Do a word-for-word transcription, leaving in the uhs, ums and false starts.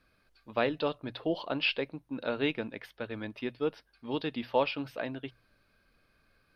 Weil dort mit hoch ansteckenden Erregern experimentiert wird, wurde die Forschungseinrichtung